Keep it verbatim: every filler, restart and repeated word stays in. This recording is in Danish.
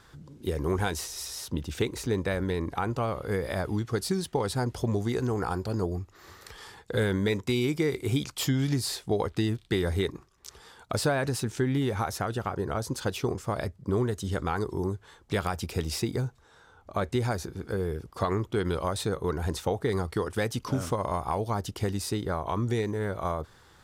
Ja, nogen har smidt i fængsel endda, men andre øh, er ude på et tidsspor, så har han promoveret nogle andre nogen. Øh, men det er ikke helt tydeligt, hvor det bærer hen. Og så er det selvfølgelig, har Saudi-Arabien også en tradition for, at nogle af de her mange unge bliver radikaliseret. Og det har øh, kongedømmet også under hans forgænger gjort, hvad de kunne ja. for at afradikalisere og omvende og